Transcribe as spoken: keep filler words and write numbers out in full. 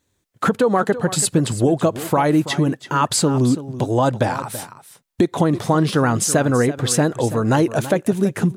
Crypto market participants woke up Friday to an absolute bloodbath. Bitcoin plunged around seven or eight percent overnight, effectively completely